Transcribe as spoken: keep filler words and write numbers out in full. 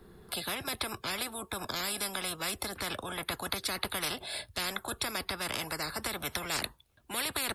மற்றும் அழிவூட்டும் ஆயுதங்களை வைத்திருத்தல் உள்ளிட்ட குற்றச்சாட்டுகளில் தான் குற்றமற்றவர் என்பதாக தெரிவித்துள்ளார். மொழிபெயர்ப்பு